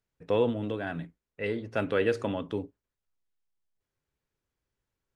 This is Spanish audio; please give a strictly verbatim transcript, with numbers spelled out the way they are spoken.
todo mundo gane, ell- tanto ellas como tú.